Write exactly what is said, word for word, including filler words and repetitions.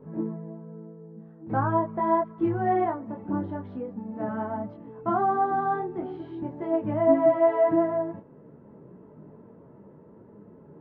Fattat gyújtam, szat kaszak síznács, on is kiszegel.